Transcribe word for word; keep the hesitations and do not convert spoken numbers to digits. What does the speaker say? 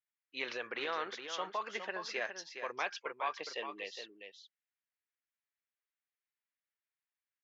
I els embrions són poc diferenciats, formats per poques cèl·lules.